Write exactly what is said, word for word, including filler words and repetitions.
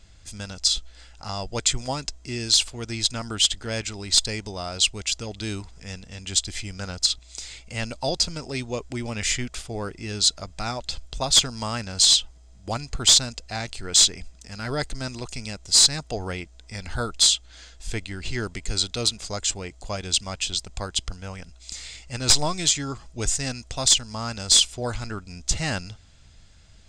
minutes. Uh, what you want is for these numbers to gradually stabilize, which they'll do in, in just a few minutes. And ultimately what we want to shoot for is about plus or minus one percent accuracy. And I recommend looking at the sample rate in hertz figure here because it doesn't fluctuate quite as much as the parts per million. And as long as you're within plus or minus four hundred ten,